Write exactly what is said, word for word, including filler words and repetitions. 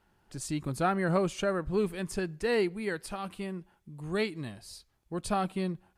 to Sequence. I'm your host, Trevor Plouffe, and today we are talking greatness. We're talking